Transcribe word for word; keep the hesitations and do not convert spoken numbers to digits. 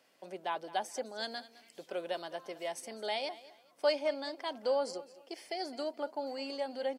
O convidado da semana do programa da T V Assembleia foi Renan Cardoso, que fez dupla com William durante